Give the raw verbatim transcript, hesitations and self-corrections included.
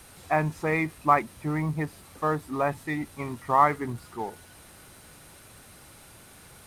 and safe like during his first lesson in driving school.